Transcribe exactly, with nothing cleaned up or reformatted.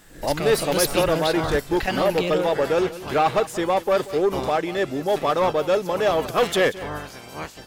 અમને સમયસર અમારી ચેકબુક ન મોકલવા બદલ, ગ્રાહક સેવા પર ફોન ઉપાડીને બૂમો પાડવા બદલ મને અવઢવ છે.